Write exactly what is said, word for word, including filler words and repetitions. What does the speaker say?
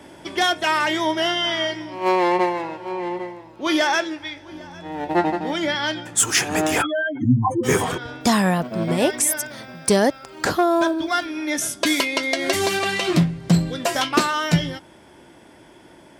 جدع يومين ويا قلبي ويا قلبي سوشيال ميديا دارب ميكس دوت كوم بتونس بيك وانت معايا